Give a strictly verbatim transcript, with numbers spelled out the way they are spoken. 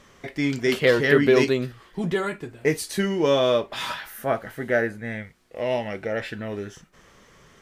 acting, they character carry, building. They, Who directed that? It's two. Uh, fuck, I forgot his name. Oh my god, I should know this.